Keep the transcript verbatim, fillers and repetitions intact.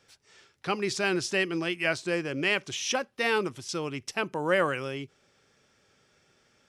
The company said in a statement late yesterday that they may have to shut down the facility temporarily